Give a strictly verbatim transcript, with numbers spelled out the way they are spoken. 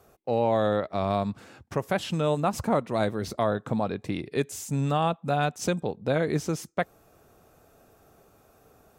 or um, professional NASCAR drivers are a commodity. It's not that simple. There is a spectrum